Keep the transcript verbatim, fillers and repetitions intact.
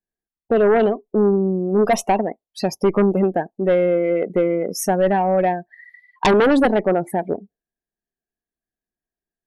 Pero bueno, mmm, nunca es tarde. O sea, estoy contenta de, de saber ahora, al menos de reconocerlo.